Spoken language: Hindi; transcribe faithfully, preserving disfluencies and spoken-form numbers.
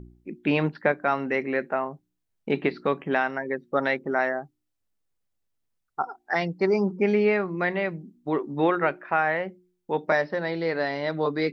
टीम्स का काम देख लेता हूँ, ये किसको खिलाना किसको नहीं खिलाया। एंकरिंग के लिए मैंने बो, बोल रखा है, वो पैसे नहीं ले रहे हैं, वो भी